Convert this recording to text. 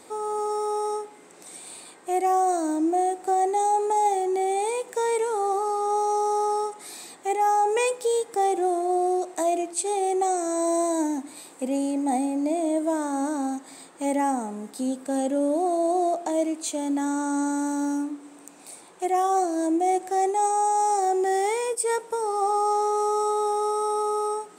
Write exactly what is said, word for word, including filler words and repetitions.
राम को नमन करो, राम की करो अर्चना रे मनवा, राम की करो अर्चना। राम का नाम जपो,